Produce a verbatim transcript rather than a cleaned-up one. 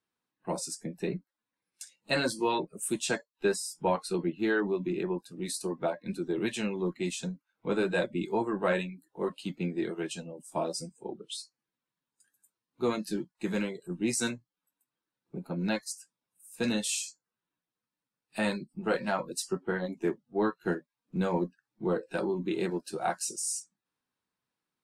process can take. And as well, if we check this box over here, we'll be able to restore back into the original location, whether that be overwriting or keeping the original files and folders. Go into giving it a reason, click on next, finish, and right now it's preparing the worker node where that will be able to access.